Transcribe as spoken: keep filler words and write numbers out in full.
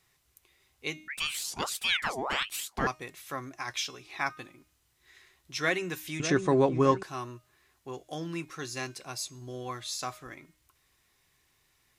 It must stop it from actually happening. Dreading the future Dreading for what future. will come will only present us more suffering.